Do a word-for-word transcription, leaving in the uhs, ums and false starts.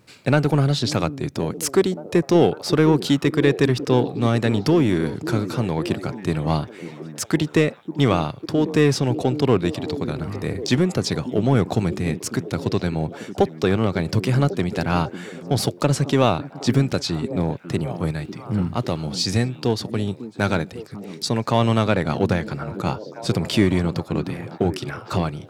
なんでこの話したかっていうと、作り手とそれを聞いてくれてる人の間にどういう化学反応が起きるかっていうのは、作り手には到底そのコントロールできるところではなくて、自分たちが思いを込めて作ったことでもポッと世の中に解き放ってみたら、もうそこから先は自分たちの手には負えないというか、うん、あとはもう自然とそこに流れていく。その川の流れが穏やかなのか、それとも急流のところで大きな川に